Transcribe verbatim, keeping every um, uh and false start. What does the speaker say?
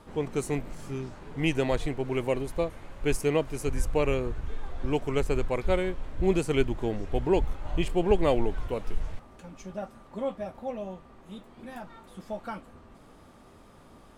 Cont că sunt mii de mașini pe bulevardul ăsta, peste noapte să dispară locurile astea de parcare, unde să le ducă omul? Pe bloc? Nici pe bloc n-au loc toate. Cam ciudat. Gropi acolo, e prea sufocant.